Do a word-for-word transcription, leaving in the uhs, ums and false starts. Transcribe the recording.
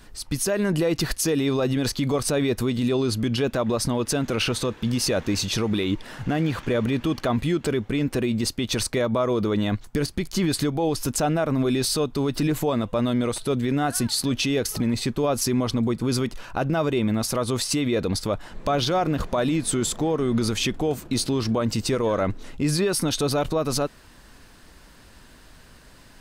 Специально для этих целей Владимирский горсовет выделил из бюджета областного центра шестьсот пятьдесят тысяч рублей. На них приобретут компьютеры, принтеры и диспетчерское оборудование. В перспективе с любого стационарного или сотового телефона по номеру сто двенадцать в случае экстренной ситуации можно будет вызвать одновременно сразу все ведомства – пожарных, полицию, скорую, газовщиков и службу антитеррора. Известно, что зарплата за